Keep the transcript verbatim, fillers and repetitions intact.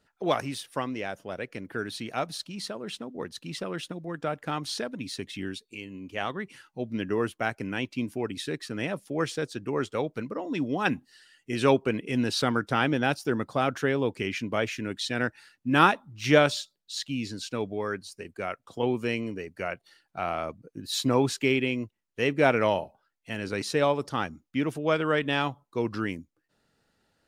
Well, he's from The Athletic and courtesy of Ski Cellar Snowboard. ski cellar snowboard dot com, seventy-six years in Calgary. Opened the doors back in nineteen forty-six, and they have four sets of doors to open, but only one is open in the summertime, and that's their McLeod Trail location by Chinook Center. Not just skis and snowboards. They've got clothing. They've got uh, snow skating. They've got it all. And as I say all the time, beautiful weather right now, go dream.